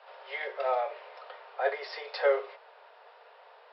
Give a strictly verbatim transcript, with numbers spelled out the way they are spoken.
U, um, I D C tote